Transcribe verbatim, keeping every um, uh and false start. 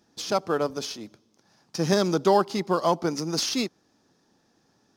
shepherd of the sheep. To him the doorkeeper opens, and the sheep